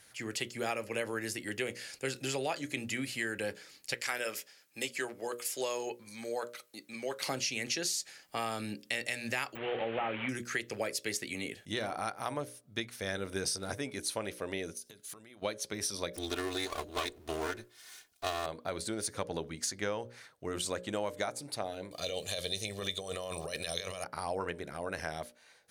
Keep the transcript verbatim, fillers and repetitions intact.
you or take you out of whatever it is that you're doing. There's there's a lot you can do here to to kind of make your workflow more more conscientious, um, and, and that will allow you to create the white space that you need. Yeah, I, I'm a f- big fan of this, and I think it's funny for me. It's, it, for me, white space is like literally a whiteboard. Um, I was doing this a couple of weeks ago where it was like, you know, I've got some time. I don't have anything really going on right now. I got about an hour, maybe an hour and a half.